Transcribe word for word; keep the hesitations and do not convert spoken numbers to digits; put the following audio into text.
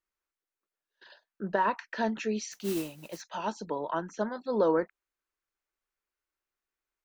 Backcountry skiing is possible on some of the lower